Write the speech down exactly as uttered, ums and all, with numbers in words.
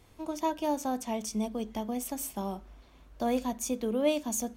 친구 사귀어서 잘 지내고 있다고 했었어. 너희 같이 노르웨이 갔었잖아.